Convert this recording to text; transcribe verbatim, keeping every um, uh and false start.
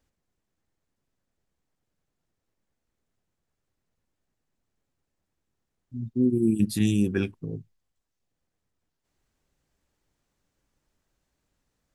जी जी बिल्कुल।